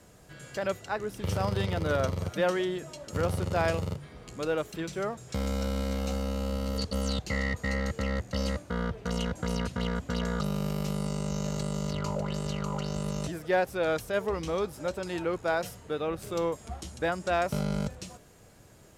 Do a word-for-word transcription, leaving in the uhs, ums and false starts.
Kind of aggressive sounding and a very versatile model of filter. He's got uh, several modes, not only low pass but also band pass.